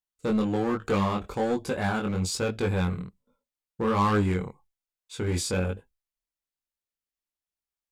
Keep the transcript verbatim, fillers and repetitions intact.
Then the Lord God called to Adam and said to him, "Where are you?" So he said,